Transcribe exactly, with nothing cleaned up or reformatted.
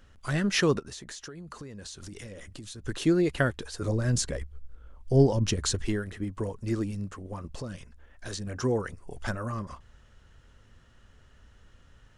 I am sure that this extreme clearness of the air gives a peculiar character to the landscape, all objects appearing to be brought nearly into one plane, as in a drawing or panorama.